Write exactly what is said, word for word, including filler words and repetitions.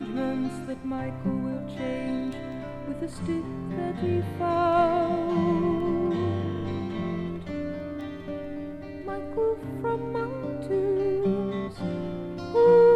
That Michael will change with the stick that he found. Michael from mountains.